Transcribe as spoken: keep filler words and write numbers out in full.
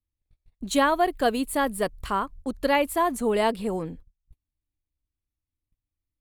ज्यावर कवीचा जथ्था उतरायचा झोळ्या घेऊन.